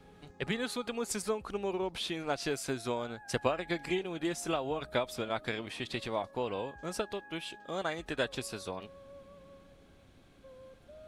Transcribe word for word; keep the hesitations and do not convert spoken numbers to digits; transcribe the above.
E bine, suntem în sezon cu numărul opt și în acest sezon se pare că Greenwood este la World Cup, să vedem dacă reușește ceva acolo, însă totuși, înainte de acest sezon,